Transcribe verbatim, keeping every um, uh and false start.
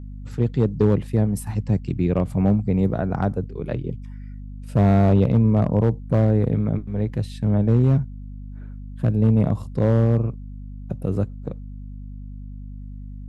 أفريقيا الدول فيها مساحتها كبيرة، فممكن يبقى العدد قليل. فيا إما أوروبا يا إما أمريكا الشمالية. خليني أختار، أتذكر